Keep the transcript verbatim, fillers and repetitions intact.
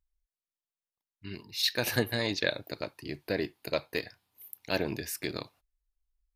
うん、仕方ないじゃんとかって言ったりとかってあるんですけど、